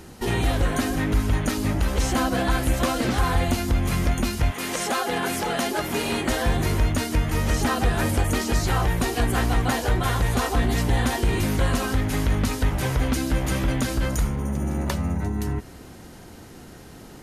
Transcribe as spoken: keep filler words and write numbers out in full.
Ich habe Angst vor dem Hai. Ich habe Angst vor Endorphinen. Ich habe Angst, dass ich es schaffe und ganz einfach weitermache, aber nicht mehr liebe.